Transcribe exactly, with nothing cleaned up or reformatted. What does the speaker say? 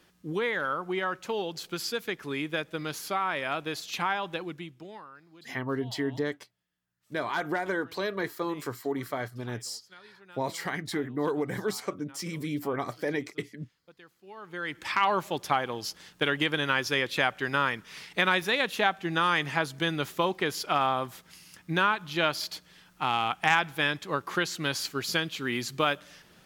where we are told specifically that the Messiah, this child that would be born, would hammered be into your dick. No, I'd rather play on my phone for forty-five minutes while trying to ignore whatever's on the T V for an authentic. But there are four very powerful titles that are given in Isaiah chapter nine. And Isaiah chapter nine has been the focus of not just uh, Advent or Christmas for centuries, but